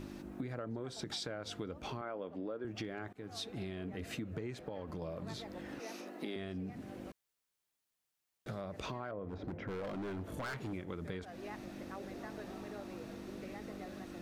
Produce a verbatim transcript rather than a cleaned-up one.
We had our most success with a pile of leather jackets and a few baseball gloves, and a pile of this material, and then whacking it with a baseball.